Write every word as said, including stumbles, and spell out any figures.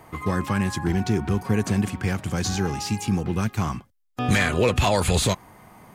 Required finance agreement due. Bill credits end if you pay off devices early. See T Mobile dot com. Man, what a powerful song.